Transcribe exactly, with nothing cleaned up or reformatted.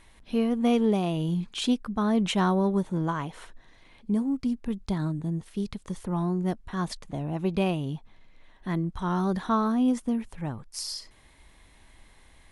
Here they lay, cheek by jowl with life, no deeper down than the feet of the throng that passed there every day, and piled high as their throats.